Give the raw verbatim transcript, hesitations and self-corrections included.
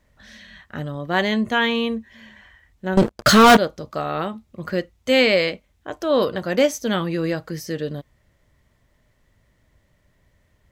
あの、バレンタイン、なんかカードとか送って、あと、なんかレストランを予約するな。